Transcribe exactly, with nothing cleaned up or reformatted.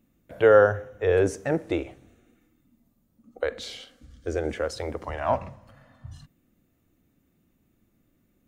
vector is empty, which is interesting to point out.